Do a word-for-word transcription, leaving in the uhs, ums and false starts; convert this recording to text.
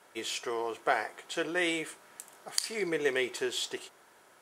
these straws back to leave a few millimeters sticking.